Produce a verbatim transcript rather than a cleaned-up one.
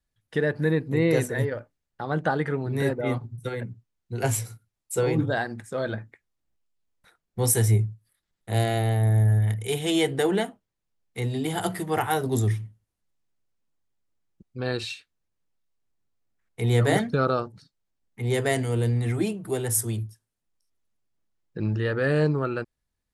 كده اتنين اتنين، الكاس. ايوه. عملت عليك اتنين رومونتادا اه. اتنين ثواني، للأسف. قول ثواني. بقى انت سؤالك. بص يا سيدي، آه... ايه هي الدولة اللي ليها أكبر عدد جزر؟ ماشي. قول اليابان. اختيارات. اليابان ولا النرويج ولا السويد؟ اليابان ولا